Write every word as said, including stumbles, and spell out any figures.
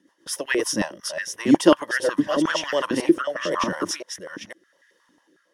That's the way it sounds. As you tell Progressive how much you want to pay for home insurance.